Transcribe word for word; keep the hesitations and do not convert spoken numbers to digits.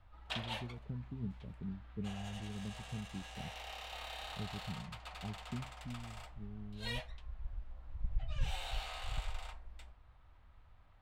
You can do a Kung Fu and stuff, and he's been around doing a bunch of Kung Fu stuff over time. I think he's like